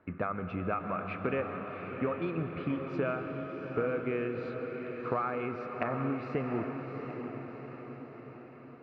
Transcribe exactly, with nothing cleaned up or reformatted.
damage you that much. But if you're eating pizza, burgers, fries every single